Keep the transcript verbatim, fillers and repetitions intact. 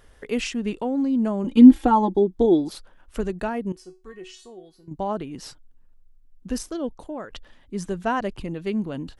issue the only known infallible bulls for the guidance of British souls and bodies. This little court is the Vatican of England.